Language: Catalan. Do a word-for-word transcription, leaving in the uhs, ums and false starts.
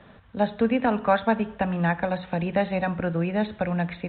L'estudi del cos va dictaminar que les ferides eren produïdes per un accident.